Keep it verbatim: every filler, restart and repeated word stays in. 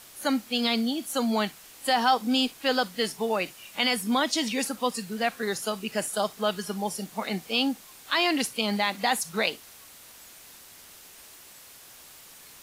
something. I need someone to help me fill up this void. And as much as you're supposed to do that for yourself because self-love is the most important thing, I understand that. That's great.